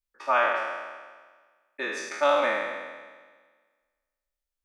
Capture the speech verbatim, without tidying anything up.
Fight is coming.